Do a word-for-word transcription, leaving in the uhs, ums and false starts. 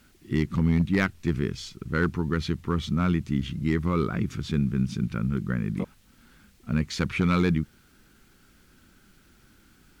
a community activist, a very progressive personality. She gave her life for Saint Vincent and her Grenadines. An exceptional education.